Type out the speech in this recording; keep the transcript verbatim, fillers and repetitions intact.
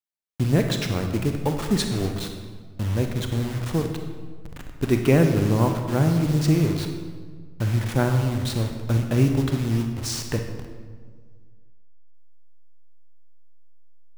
He next tried to get off his horse and make his way on foot, but again the lark rang in his ears, and he found himself unable to move a step.